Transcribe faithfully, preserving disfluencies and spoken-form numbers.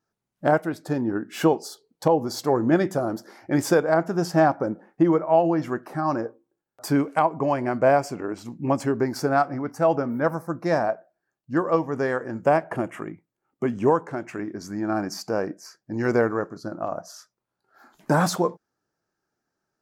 After his tenure, Schultz told this story many times, and he said after this happened, he would always recount it to outgoing ambassadors, ones who were being sent out, and he would tell them, never forget, you're over there in that country, but your country is the United States, and you're there to represent us. That's what